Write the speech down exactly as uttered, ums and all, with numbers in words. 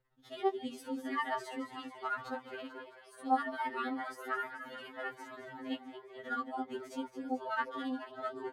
खेल विश्वका राष्ट्रपति पाठकले स्वरमा राम्रो साथ दिएका छन् भने रघु दीक्षितको वाक्य